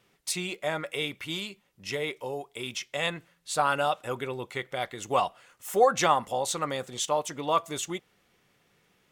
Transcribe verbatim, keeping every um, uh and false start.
T M A P J O H N. Sign up. He'll get a little kickback as well. For John Paulson, I'm Anthony Stalter. Good luck this week.